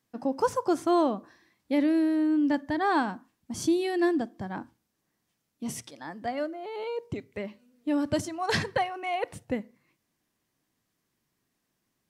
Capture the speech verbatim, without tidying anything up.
こうこそこそやるんだったら、親友なんだったら「いや好きなんだよね」って言って「いや私もなんだよね」っつって